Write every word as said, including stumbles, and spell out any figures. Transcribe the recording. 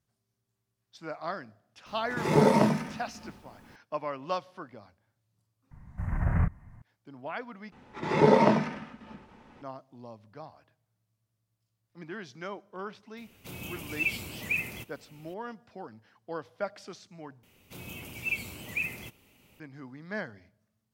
So that our entire lives testify of our love for God. Then why would we not love God? I mean, there is no earthly relationship that's more important or affects us more than who we marry.